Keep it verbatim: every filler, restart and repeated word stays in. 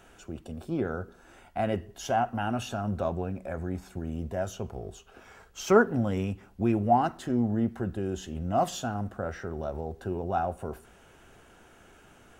we can hear, and it's amount of sound doubling every three decibels. Certainly, we want to reproduce enough sound pressure level to allow for